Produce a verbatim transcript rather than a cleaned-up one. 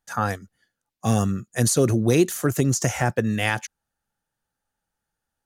time. Um, and so to wait for things to happen naturally